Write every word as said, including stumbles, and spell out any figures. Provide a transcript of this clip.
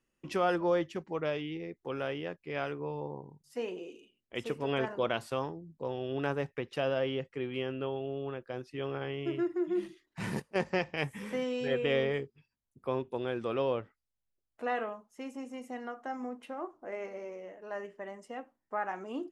mucho algo hecho por ahí, por la I A, que algo Sí, hecho sí, con el total. corazón, con una despechada ahí escribiendo una canción ahí de, Sí, de- con, con el dolor. claro, sí, sí, sí, se nota mucho eh, la diferencia para mí.